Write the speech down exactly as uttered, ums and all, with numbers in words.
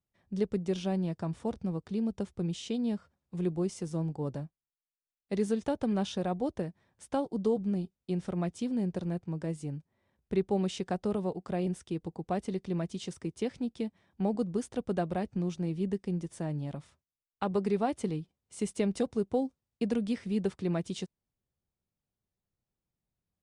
для поддержания комфортного климата в помещениях в любой сезон года. Результатом нашей работы стал удобный и информативный интернет-магазин, при помощи которого украинские покупатели климатической техники могут быстро подобрать нужные виды кондиционеров, обогревателей, систем теплый пол и других видов климатической